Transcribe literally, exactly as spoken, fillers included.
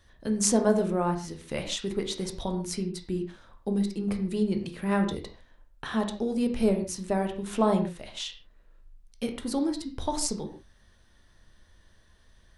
and some other varieties of fish with which this pond seemed to be almost inconveniently crowded, had all the appearance of veritable flying fish. It was almost impossible